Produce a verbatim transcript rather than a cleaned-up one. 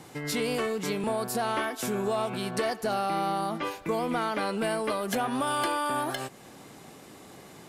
지우지 못할 추억이 됐다 볼만한 멜로드라마